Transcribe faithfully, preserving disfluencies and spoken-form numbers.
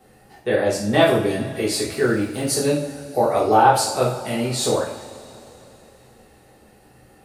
There has never been a security incident or a lapse of any sort.